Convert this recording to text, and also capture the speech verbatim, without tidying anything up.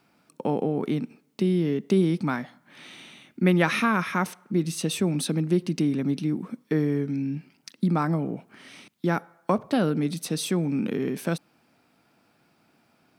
år, år ind. Det, det er ikke mig. Men jeg har haft meditation som en vigtig del af mit liv øh, i mange år. Jeg opdagede meditation øh, først